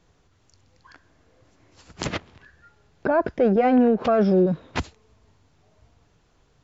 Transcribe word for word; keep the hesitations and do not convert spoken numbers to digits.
Как-то я не ухожу.